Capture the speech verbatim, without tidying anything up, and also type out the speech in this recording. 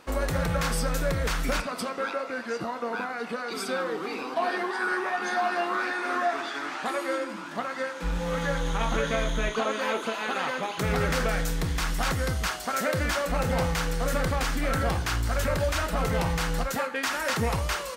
Happy birthday going out to Anna. Come pay respect. Heavy number one. Check out theatre. Trouble number one. Candy Niagara.